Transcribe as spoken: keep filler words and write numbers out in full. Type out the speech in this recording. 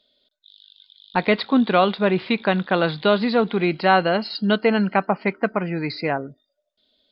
Aquests controls verifiquen que les dosis autoritzades no tenen cap efecte perjudicial.